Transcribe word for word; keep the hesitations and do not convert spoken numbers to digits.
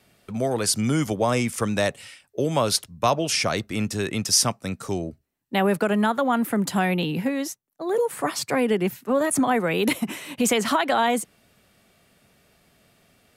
more or less move away from that almost bubble shape into, into something cool. Now we've got another one from Tony who's a little frustrated if, well, that's my read. He says, "Hi guys,